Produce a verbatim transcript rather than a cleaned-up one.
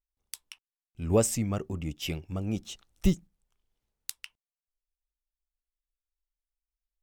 Lwasi mar odiochieng' mang'ich thi.